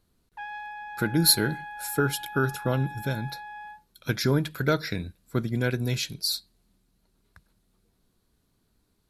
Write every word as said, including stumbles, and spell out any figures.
Producer, First Earth Run event, a joint production for the United Nations.